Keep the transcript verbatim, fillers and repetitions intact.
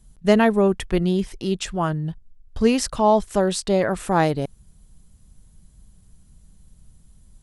Then I wrote beneath each one, "Please call Thursday or Friday."